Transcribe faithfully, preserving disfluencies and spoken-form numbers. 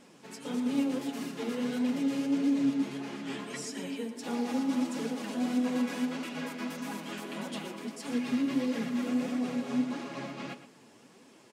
Tell me what you feeling. You say you don't want me to come. Don't you pretend you didn't know.